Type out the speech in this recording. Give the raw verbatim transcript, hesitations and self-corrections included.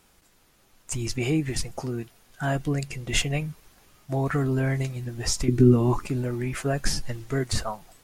These behaviors include eye blink conditioning, motor learning in the vestibulo-ocular reflex, and birdsong.